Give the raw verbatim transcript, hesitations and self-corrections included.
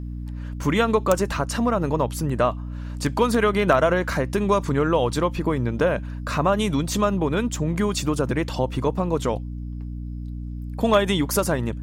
불의한 것까지 다 참으라는 건 없습니다. 집권 세력이 나라를 갈등과 분열로 어지럽히고 있는데 가만히 눈치만 보는 종교 지도자들이 더 비겁한 거죠. 콩아이디 육사사이 님,